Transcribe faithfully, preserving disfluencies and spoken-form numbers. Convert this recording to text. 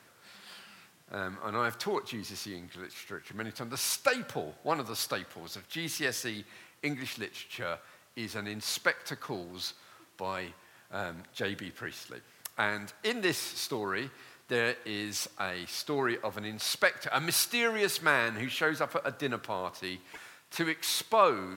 Um, and I've taught G C S E English literature many times. The staple, one of the staples of G C S E English literature is an Inspector Calls by um, J B Priestley. And in this story, there is a story of an inspector, a mysterious man who shows up at a dinner party to expose